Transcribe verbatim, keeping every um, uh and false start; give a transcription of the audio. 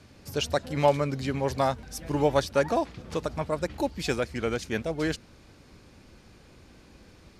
Jest też taki moment, gdzie można spróbować tego, co tak naprawdę kupi się za chwilę na święta, bo jeszcze